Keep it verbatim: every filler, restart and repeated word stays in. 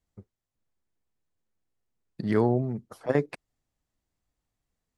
يوم فاكر.